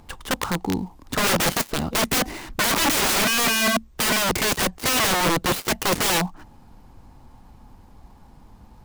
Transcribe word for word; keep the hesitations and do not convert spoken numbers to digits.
촉촉하고 정말 맛있어요. 일단 먹으면 그 자체로 또 시작해서